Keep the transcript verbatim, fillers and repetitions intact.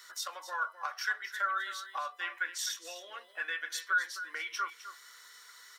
Some of our uh, tributaries, uh, they've been swollen and they've experienced major